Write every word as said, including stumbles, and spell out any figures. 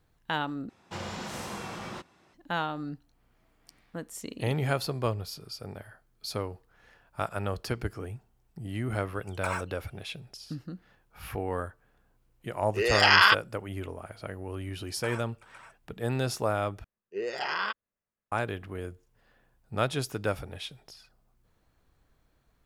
Um, um, let's see. And you have some bonuses in there. So uh, I know typically you have written down the definitions mm-hmm. for you know, all the terms yeah. that, that we utilize. I will usually say them, but in this lab, yeah. provided with not just the definitions,